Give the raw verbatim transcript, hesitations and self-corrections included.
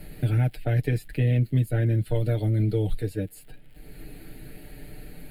Er hat weitestgehend mit seinen Forderungen durchgesetzt.